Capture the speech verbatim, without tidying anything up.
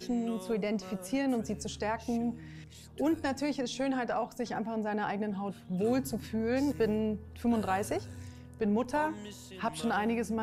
zu identifizieren und sie zu stärken. Und natürlich ist Schönheit auch, sich einfach in seiner eigenen Haut wohl zu fühlen. Ich bin fünfunddreißig, bin Mutter, habe schon einiges in